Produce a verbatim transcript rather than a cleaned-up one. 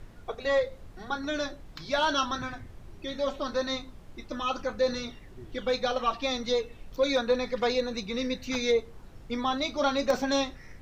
अगले मनन या ना मनन, कई दोस्त होंदे ने इतमाद करते हैं कि भाई गल वाकई इंजे, कोई होंदे ने कि भाई इन्हां दी गिणी मिथी हुई है। ईमानी कुरानी दसने